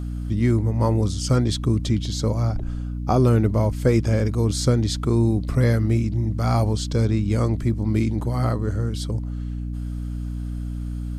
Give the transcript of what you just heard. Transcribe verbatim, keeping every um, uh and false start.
You, my mom was a Sunday school teacher, so I, I learned about faith. I had to go to Sunday school, prayer meeting, Bible study, young people meeting, choir rehearsal.